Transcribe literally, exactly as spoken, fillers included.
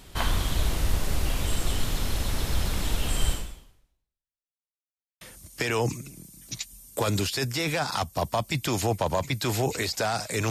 Pero cuando usted llega a Papá Pitufo, Papá Pitufo está en un